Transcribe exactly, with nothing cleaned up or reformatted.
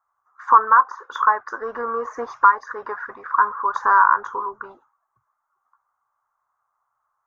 Von Matt schreibt regelmäßig Beiträge für die Frankfurter Anthologie.